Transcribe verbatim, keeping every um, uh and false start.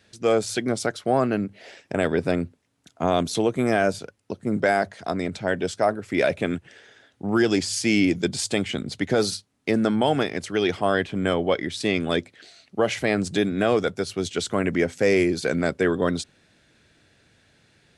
the Cygnus X one and and everything. Um, so looking as looking back on the entire discography, I can really see the distinctions, because in the moment it's really hard to know what you're seeing. Like, Rush fans didn't know that this was just going to be a phase and that they were going to